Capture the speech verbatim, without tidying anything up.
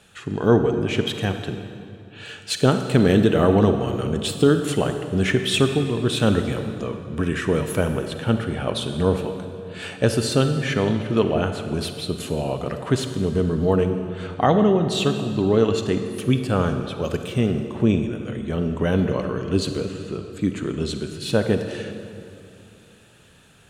From Irwin, the ship's captain. Scott commanded R one oh one on its third flight when the ship circled over Sandringham, the British royal family's country house in Norfolk. As the sun shone through the last wisps of fog on a crisp November morning, R one oh one circled the royal estate three times while the king, queen, and their young granddaughter Elizabeth, the future Elizabeth the Second,